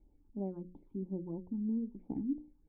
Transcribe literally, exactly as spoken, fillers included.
that I like to see her welcome me as a friend.